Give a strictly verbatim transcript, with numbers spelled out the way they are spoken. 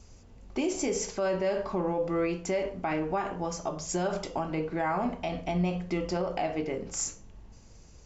This is further corroborated by what was observed on the ground and anecdotal evidence.